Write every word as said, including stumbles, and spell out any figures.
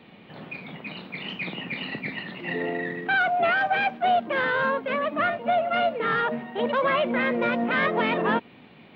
now as we go, there is one thing we know. Keep away from that cobweb.